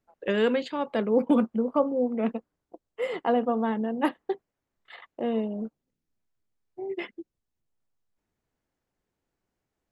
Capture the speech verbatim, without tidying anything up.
เออ ไม่ชอบแต่รู้หมด รู้ข้อมูล เดี๋ยวนะ อะไรประมาณนั้นนะ เออ